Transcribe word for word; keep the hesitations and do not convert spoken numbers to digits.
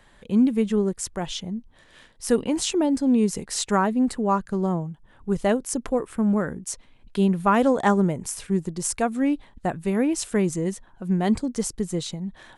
individual expression, so instrumental music striving to walk alone, without support from words, gained vital elements through the discovery that various phases of mental disposition